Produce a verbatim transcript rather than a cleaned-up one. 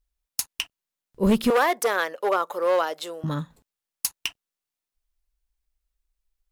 Ũhiki wa Dan ũgakorwo wa Juma.